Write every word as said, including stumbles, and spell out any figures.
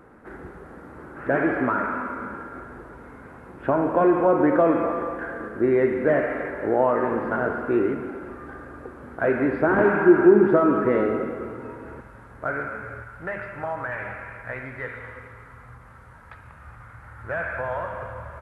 That is mind. Sankalpa vikalpa, the exact word in Sanskrit. I decide to do something, but next moment I reject. Therefore,